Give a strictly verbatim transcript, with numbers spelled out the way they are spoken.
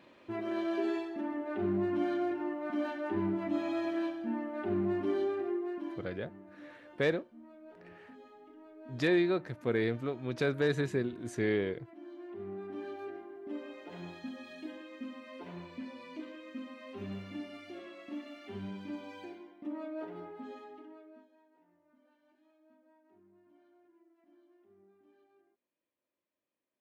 Por allá. Pero yo digo que, por ejemplo, muchas veces el, se...